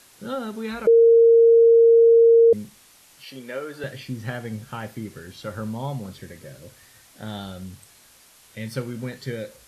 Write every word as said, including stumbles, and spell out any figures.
Uh, we had a... She knows that she's having high fevers, so her mom wants her to go. Um, and so we went to